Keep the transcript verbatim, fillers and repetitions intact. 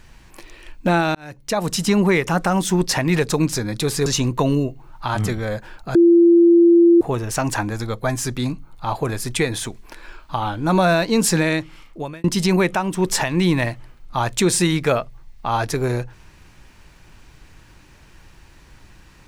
那家福基金会它当初成立的宗旨呢，就是执行公务啊，这个呃或者商场的这个官司兵啊，或者是眷属啊。那么因此呢，我们基金会当初成立呢啊，就是一个啊这个